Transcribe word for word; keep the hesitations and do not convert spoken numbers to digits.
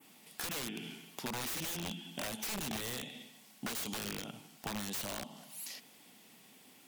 그를 부르시는 주님의 모습을 보면서